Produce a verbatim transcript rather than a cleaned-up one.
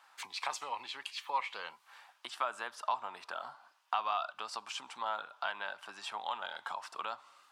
Ich kann es mir auch nicht wirklich vorstellen. Ich war selbst auch noch nicht da. Aber du hast doch bestimmt schon mal eine Versicherung online gekauft, oder?